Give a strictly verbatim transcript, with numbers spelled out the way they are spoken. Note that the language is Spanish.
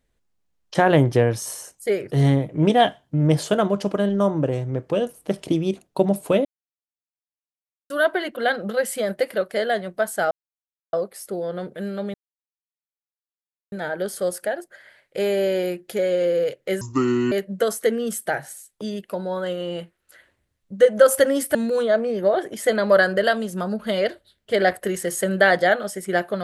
Challengers. Sí. Eh, mira, me suena mucho por el nombre. ¿Me puedes describir cómo fue? Es una película reciente, creo que del año pasado, que estuvo nom- nominada a los Oscars, eh, que es de dos tenistas y como de, de dos tenistas muy amigos y se enamoran de la misma mujer, que la actriz es Zendaya, no sé si la